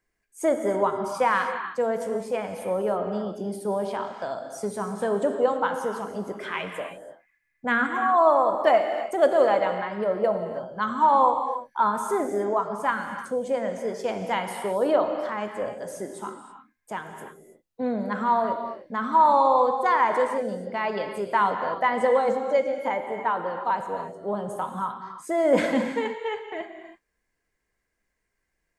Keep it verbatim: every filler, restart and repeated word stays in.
式子往下就会出现所有你已经缩小的视窗，所以我就不用把视窗一直开着。然后对这个对我来讲蛮有用的。然后呃，式子往上出现的是现在所有开着的视窗这样子。嗯，然后然后再来就是你应该也知道的，但是我也是最近才知道的，不好意思，我很怂哈，是